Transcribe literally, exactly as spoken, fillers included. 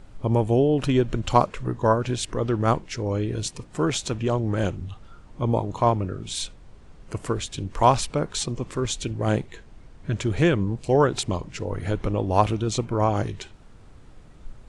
From of old he had been taught to regard his brother Mountjoy as the first of young men among commoners, the first in prospects and the first in rank, and to him Florence Mountjoy had been allotted as a bride.